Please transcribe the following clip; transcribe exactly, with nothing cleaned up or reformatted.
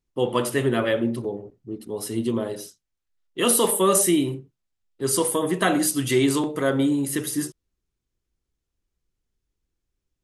Pô, pode terminar, velho. É muito bom. Muito bom. Você ri demais. Eu sou fã, assim. Eu sou fã vitalício do Jason. Pra mim, você precisa.